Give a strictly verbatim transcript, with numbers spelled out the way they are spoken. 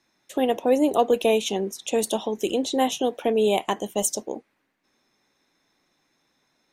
Between opposing obligations, chose to hold the international premiere at the festival.